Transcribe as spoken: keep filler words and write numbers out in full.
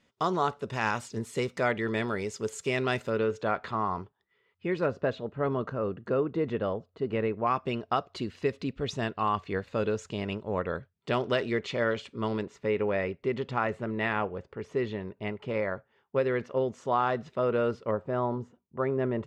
Unlock the past and safeguard your memories with scan my photos dot com. Here's our special promo code GODIGITAL to get a whopping up to fifty percent off your photo scanning order. Don't let your cherished moments fade away. Digitize them now with precision and care. Whether it's old slides, photos, or films, bring them into